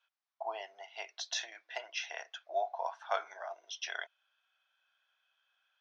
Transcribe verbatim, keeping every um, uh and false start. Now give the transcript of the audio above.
Gwynn hit two pinch-hit walk-off home runs during